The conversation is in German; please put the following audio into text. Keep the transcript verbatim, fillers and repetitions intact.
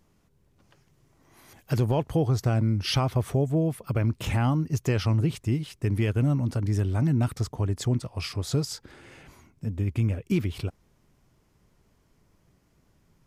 Also Wortbruch ist ein scharfer Vorwurf, aber im Kern ist der schon richtig, denn wir erinnern uns an diese lange Nacht des Koalitionsausschusses. Der ging ja ewig lang.